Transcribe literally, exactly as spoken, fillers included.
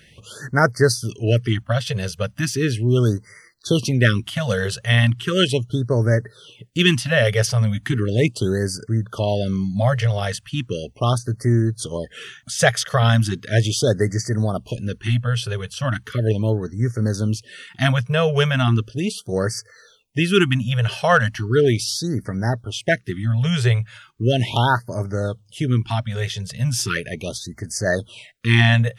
not just what the oppression is, but this is really chasing down killers, and killers of people that even today, I guess something we could relate to is we'd call them marginalized people, prostitutes or sex crimes that, as you said, they just didn't want to put in the paper, so they would sort of cover them over with euphemisms. And with no women on the police force, these would have been even harder to really see from that perspective. You're losing one half of the human population's insight, I guess you could say. And